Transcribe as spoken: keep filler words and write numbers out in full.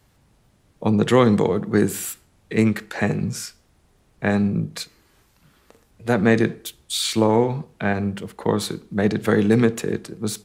on the drawing board with ink pens, and that made it slow, and of course it made it very limited. It was